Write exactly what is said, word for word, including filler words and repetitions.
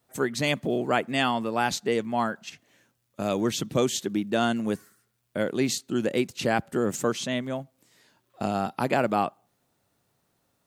for example, right now, the last day of March, uh, we're supposed to be done with, or at least through the eighth chapter of First Samuel. Uh, I got about